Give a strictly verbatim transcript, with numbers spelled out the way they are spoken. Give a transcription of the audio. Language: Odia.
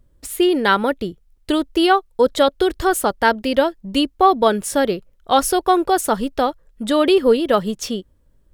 ସି ନାମଟି ତୃତୀୟ ଓ ଚତୁର୍ଥ ଶତାବ୍ଦୀର ଦୀପବଂଶରେ ଅଶୋକଙ୍କ ସହିତ ଯୋଡ଼ି ହୋଇ ରହିଛି ।